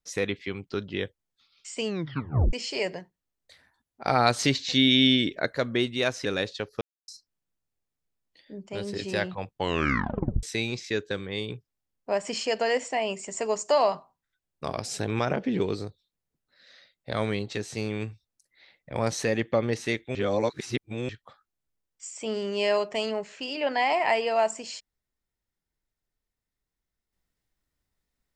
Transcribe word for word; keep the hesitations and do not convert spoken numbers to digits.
série e filme todo dia. Sim. Assistida? Ah, assisti. Acabei de assistir Last of Us. Não sei se você Entendi. acompanha. Essência também. Eu assisti Adolescência. Você gostou? Nossa, é maravilhoso. Realmente, assim, é uma série para mexer com geólogo e músico. Sim, eu tenho um filho, né? Aí eu assisti